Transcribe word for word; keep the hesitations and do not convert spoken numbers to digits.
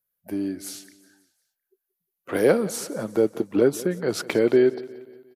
these prayers and that the blessing is carried